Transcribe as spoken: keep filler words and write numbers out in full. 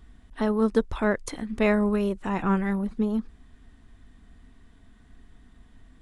I will depart and bear away thy honour with me.